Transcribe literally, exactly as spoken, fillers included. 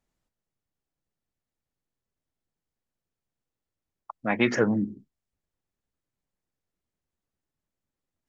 Là cái thừng.